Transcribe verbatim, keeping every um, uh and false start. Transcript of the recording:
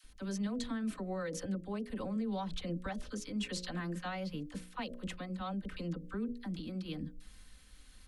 There was no time for words, and the boy could only watch in breathless interest and anxiety the fight which went on between the brute and the Indian.